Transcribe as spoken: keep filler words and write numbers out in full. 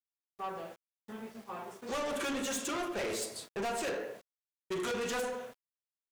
project. It's going to be too hard. Well, it could be just toothpaste, and that's it. It could be just